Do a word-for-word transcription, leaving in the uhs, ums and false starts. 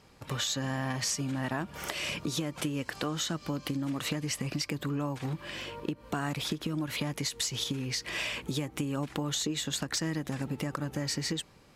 όπως ε, σήμερα, γιατί εκτός από την ομορφιά της τέχνης και του λόγου υπάρχει και η ομορφιά της ψυχής, γιατί όπως ίσως θα ξέρετε αγαπητοί ακροατές εσείς